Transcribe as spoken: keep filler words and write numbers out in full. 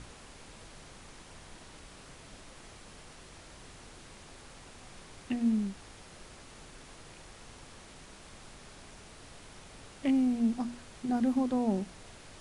うん。ええ、あ、なるほど。